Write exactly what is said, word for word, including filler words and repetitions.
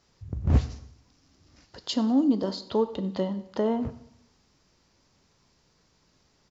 почему недоступен тнт